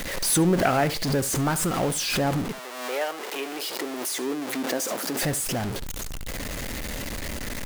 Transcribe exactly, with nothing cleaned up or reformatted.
Somit erreichte das Massenaussterben in den Meeren ähnliche Dimensionen wie das auf dem Festland.